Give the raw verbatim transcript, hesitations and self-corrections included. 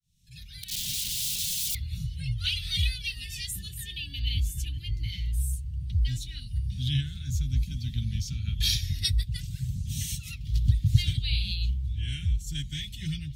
I literally was just listening to this to win this. No That's, joke. Did you hear it? I said the kids are going to be so happy. No way. Yeah. Say thank you, one hundred